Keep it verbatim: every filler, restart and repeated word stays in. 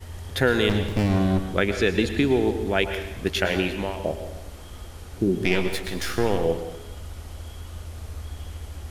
turn into, like I said, these people like the Chinese model who will be able to control